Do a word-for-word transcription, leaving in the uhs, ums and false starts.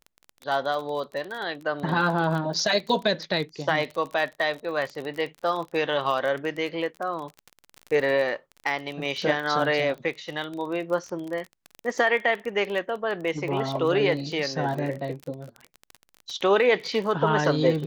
ज्यादा वो होते हैं ना एकदम हाँ हाँ हाँ, साइकोपैथ टाइप के हैं। साइकोपैथ टाइप के, वैसे भी देखता हूँ, फिर हॉरर भी देख लेता हूँ, फिर अच्छा एनिमेशन अच्छा और ये अच्छा। फिक्शनल मूवी पसंद है। मैं सारे टाइप की देख लेता हूँ, पर बेसिकली वाह स्टोरी अच्छी भाई, है मेरे सारे लिए। टाइप का। स्टोरी अच्छी हो तो मैं हाँ सब ये देख